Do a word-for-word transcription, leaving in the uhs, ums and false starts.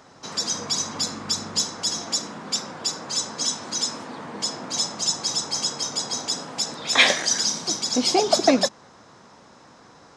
Ты что им